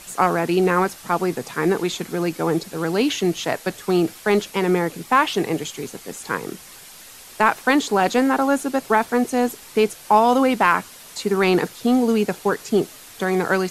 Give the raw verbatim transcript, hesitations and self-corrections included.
already, now it's probably the time that we should really go into the relationship between French and American fashion industries at this time. That French legend that Elizabeth references dates all the way back to the reign of King Louis the fourteenth during the early